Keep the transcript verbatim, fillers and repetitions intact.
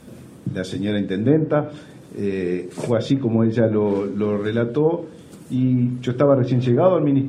la señora intendenta, eh, fue así como ella lo, lo relató, y yo estaba recién llegado al ministerio.